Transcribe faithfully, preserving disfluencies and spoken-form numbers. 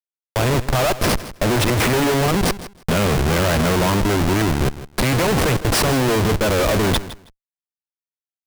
Any products? Others inferior ones? No, there I no longer agree. So you don't think that some rules are better, others